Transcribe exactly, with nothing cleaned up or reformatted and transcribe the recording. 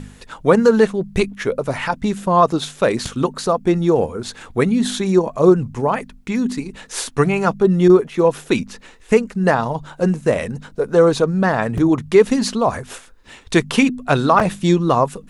When the little picture of a happy father's face looks up in yours, when you see your own bright beauty springing up anew at your feet, think now and then that there is a man who would give his life to keep a life you love